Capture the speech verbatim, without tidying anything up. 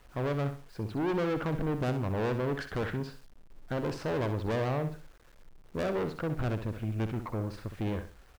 However, since Wooler accompanied them on all their excursions, and as Sola was well armed, there was comparatively little cause for fear